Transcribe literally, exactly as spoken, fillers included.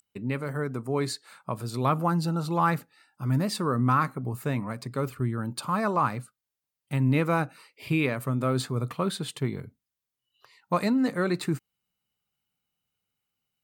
He'd never heard the voice of his loved ones in his life. I mean, that's a remarkable thing, right? To go through your entire life and never hear from those who are the closest to you. Well, in the early two thousands,